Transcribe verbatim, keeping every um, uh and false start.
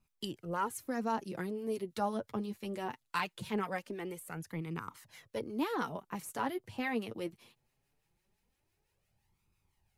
It lasts forever. You only need a dollop on your finger. I cannot recommend this sunscreen enough. But now I've started pairing it with